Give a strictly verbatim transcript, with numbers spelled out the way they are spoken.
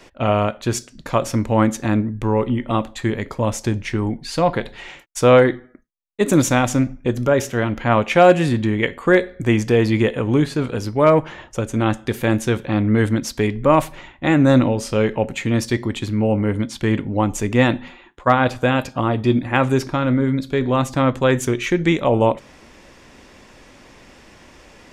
uh, just cut some points and brought you up to a clustered dual socket. So it's an assassin. It's based around power charges. You do get crit. These days you get elusive as well. So it's a nice defensive and movement speed buff. And then also opportunistic, which is more movement speed once again. Prior to that, I didn't have this kind of movement speed last time I played, so it should be a lot